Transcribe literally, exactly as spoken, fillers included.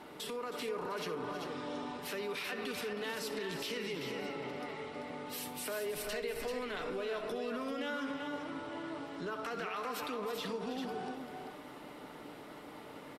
صورة الرجل فيحدث الناس بالكذب فيفترقون ويقولون لقد عرفت وجهه